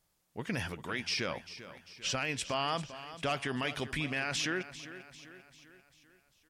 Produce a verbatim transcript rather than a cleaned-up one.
We're going to have a great show. Science Bob, Doctor Michael P. Masters.